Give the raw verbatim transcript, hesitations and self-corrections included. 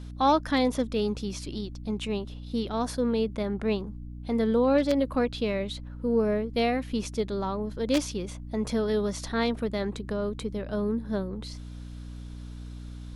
all kinds of dainties to eat and drink he also made them bring, and the lords and the courtiers who were there feasted along with Odysseus until it was time for them to go to their own homes.